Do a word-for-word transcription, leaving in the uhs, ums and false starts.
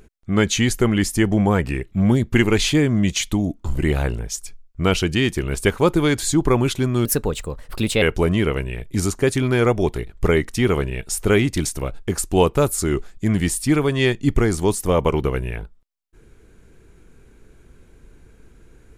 На чистом листе бумаги мы превращаем мечту в реальность. Наша деятельность охватывает всю промышленную цепочку, включая планирование, изыскательные работы, проектирование, строительство, эксплуатацию, инвестирование и производство оборудования.